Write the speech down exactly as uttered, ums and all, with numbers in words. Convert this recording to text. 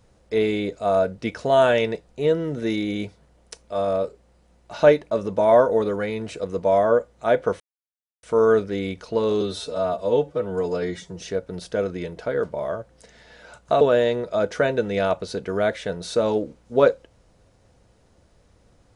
a uh, decline in the uh, height of the bar or the range of the bar. I prefer the close uh, open relationship instead of the entire bar, showing a trend in the opposite direction. So what